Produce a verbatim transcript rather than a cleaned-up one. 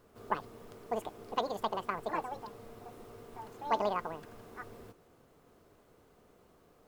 Right. We'll just get, in fact, you can just take the next file and sequence. Wait, delete it. Wait, delete it off of where?